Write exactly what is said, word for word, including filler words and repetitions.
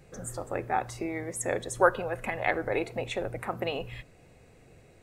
and stuff like that too. So just working with kind of everybody to make sure that the company